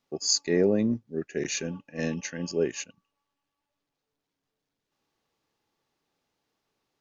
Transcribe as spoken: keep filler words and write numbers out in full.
both scaling, rotation, and translation.